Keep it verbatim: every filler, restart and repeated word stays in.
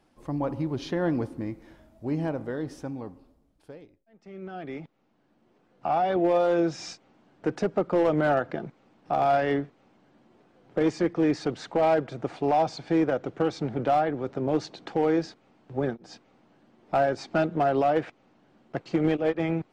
From what he was sharing with me, we had a very similar faith. In nineteen ninety, I was the typical American. I basically subscribed to the philosophy that the person who died with the most toys wins. I had spent my life accumulating